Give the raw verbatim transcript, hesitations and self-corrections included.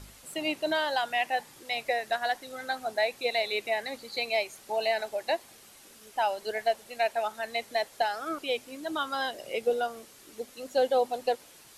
ඉස්සෙ හිතුණා ළමයාටත් මේක ගහලා තිබුණා නම් හොඳයි කියලා එළියට යන විශේෂයෙන් එයා ඉස්කෝලේ යනකොට තවදුරටත් ඉතින් රට වහන්නෙත් නැත්තම් ඒකින්ද මම ඒගොල්ලන් බුකින්ග්ස් වලට ඕපන් කර